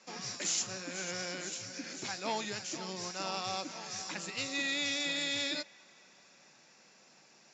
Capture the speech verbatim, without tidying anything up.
عشقش حلای جونم از این